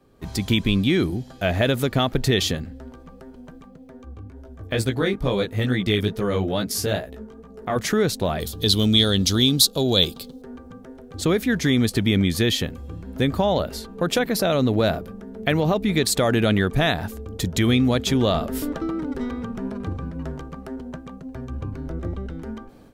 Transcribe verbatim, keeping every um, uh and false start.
to keeping you ahead of the competition. As the great poet Henry David Thoreau once said, "Our truest life is when we are in dreams awake." So if your dream is to be a musician, then call us or check us out on the web, and we'll help you get started on your path to doing what you love.